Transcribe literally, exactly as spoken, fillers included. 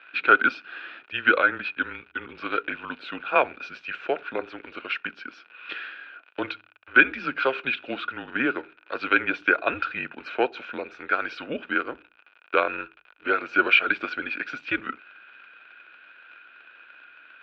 Fähigkeit ist, die wir eigentlich im, in unserer Evolution haben. Es ist die Fortpflanzung unserer Spezies. Und wenn diese Kraft nicht groß genug wäre, also wenn jetzt der Antrieb, uns fortzupflanzen, gar nicht so hoch wäre, dann wäre es sehr wahrscheinlich, dass wir nicht existieren würden.